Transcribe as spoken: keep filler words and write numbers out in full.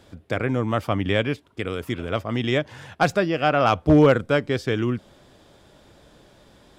terrenos más familiares, quiero decir, de la familia, hasta llegar a la puerta, que es el último